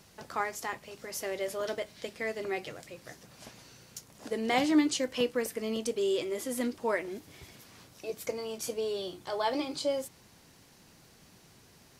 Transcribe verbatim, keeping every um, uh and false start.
cardstock paper, so it is a little bit thicker than regular paper. The measurements your paper is going to need to be, and this is important, it's going to need to be eleven inches